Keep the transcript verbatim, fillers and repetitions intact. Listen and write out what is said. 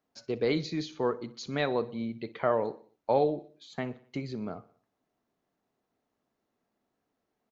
the basis for its melody the carol "O Sanctissima".